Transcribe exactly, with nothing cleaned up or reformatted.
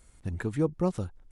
Think of your brother.